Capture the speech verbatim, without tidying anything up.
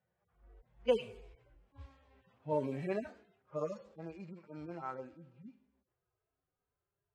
كده هو من هنا خلاص انا ايدي مأمنة على الايد دي